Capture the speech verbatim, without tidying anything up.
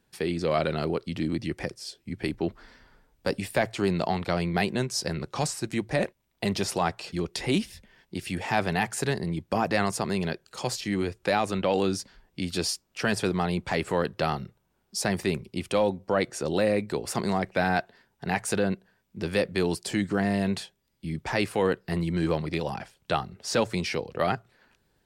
fees, or I don't know what you do with your pets, you people, but you factor in the ongoing maintenance and the costs of your pet. And just like your teeth, if you have an accident and you bite down on something and it costs you one thousand dollars, you just transfer the money, pay for it, done. Same thing. If dog breaks a leg or something like that, an accident, the vet bill's two grand, you pay for it and you move on with your life. Done. Self-insured, right?